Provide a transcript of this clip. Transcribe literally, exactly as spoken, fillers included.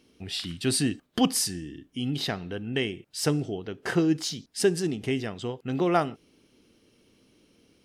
东西，就是不只影响人类生活的科技，甚至你可以讲说能够让